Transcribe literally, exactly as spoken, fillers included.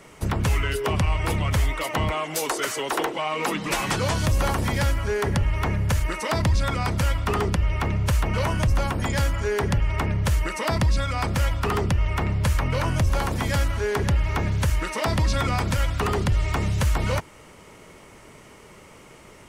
No le bajamos, mas nunca paramos, es otro palo y blanco. ¿Dónde está mi gente? Me fue a bouger la tête. ¿Dónde está mi gente? Me fue a bouger la tête. ¿Dónde está mi gente? Me fue a bouger la tête.